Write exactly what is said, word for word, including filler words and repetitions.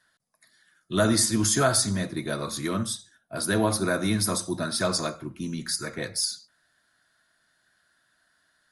La distribució asimètrica dels ions es deu als gradients dels potencials electroquímics d'aquests.